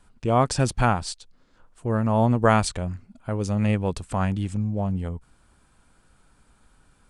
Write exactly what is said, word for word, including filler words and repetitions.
The ox has passed, for in all Nebraska I was unable to find even one yoke.